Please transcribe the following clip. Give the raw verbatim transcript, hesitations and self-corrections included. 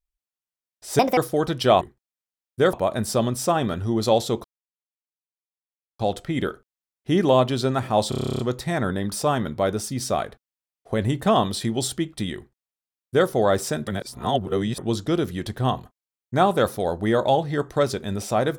Send therefore to Joppa, therefore, and summon Simon, who is also called Peter. He lodges in the house of a tanner named Simon by the seaside. When he comes, he will speak to you. Therefore I sent, and it was good of you to come. Now therefore we are all here present in the sight of